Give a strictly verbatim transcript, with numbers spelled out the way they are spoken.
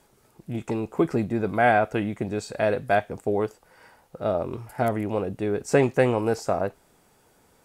you can quickly do the math, or you can just add it back and forth, um, however you want to do it. Same thing on this side.